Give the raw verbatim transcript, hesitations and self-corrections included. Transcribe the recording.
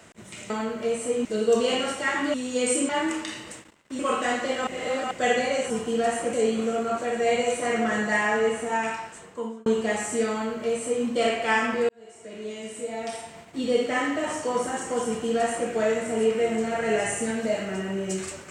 Ese, los gobiernos cambian y es importante no perder esas que no, no perder esa hermandad, esa comunicación, ese intercambio de experiencias y de tantas cosas positivas que pueden salir de una relación de hermanamiento.